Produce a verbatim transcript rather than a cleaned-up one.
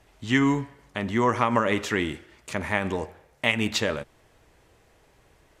You and your Hammer A three can handle any challenge.